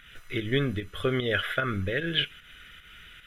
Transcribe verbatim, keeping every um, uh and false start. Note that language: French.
est l'une des premières femmes belges.